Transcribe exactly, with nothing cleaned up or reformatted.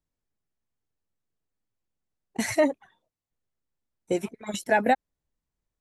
Teve que mostrar